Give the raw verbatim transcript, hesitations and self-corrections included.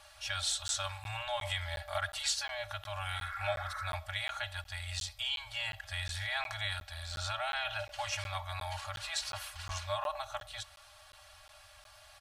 сейчас со многими артистами, которые могут к нам приехать. Это из Индии, это из Венгрии, это из Израиля. Очень много новых артистов, международных артистов.